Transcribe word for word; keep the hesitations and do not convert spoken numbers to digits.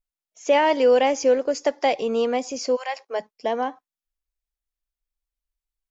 Sealjuures julgustab ta inimesi suurelt mõtlema.